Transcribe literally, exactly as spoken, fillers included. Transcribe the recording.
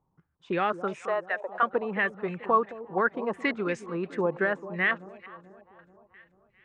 She also said that the company has been, quote, working assiduously to address N A F